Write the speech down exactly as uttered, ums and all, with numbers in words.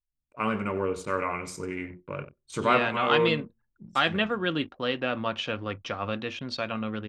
I don't even know where to start, honestly, but survival Yeah, no, I mode mean, I've never really played that much of, like, Java Edition, so I don't know really